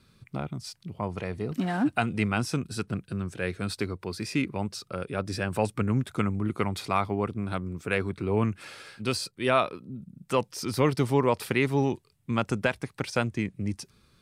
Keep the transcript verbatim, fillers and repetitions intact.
naar, dat is nog wel vrij veel. Ja. En die mensen zitten in een vrij gunstige positie, want uh, ja, die zijn vast benoemd, kunnen moeilijker ontslagen worden, hebben een vrij goed loon. Dus ja, dat zorgt ervoor wat vrevel met de dertig procent die niet